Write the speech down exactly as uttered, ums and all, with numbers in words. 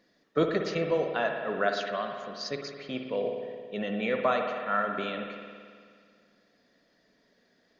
Book a table at a restaurant for six people in a nearby Caribbean.